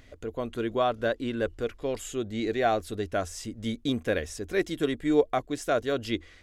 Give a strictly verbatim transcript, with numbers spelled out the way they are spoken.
per quanto riguarda il percorso di rialzo dei tassi di interesse. Tra i titoli più acquistati oggi